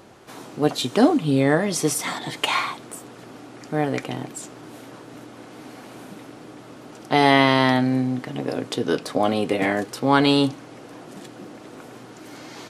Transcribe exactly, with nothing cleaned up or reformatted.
What you don't hear is the sound of cats. Where are the cats? And I'm gonna go to the twenty there. twenty.